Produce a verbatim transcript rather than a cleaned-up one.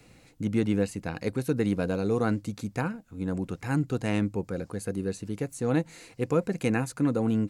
di biodiversità, e questo deriva dalla loro antichità, quindi hanno avuto tanto tempo per questa diversificazione, e poi perché nascono da un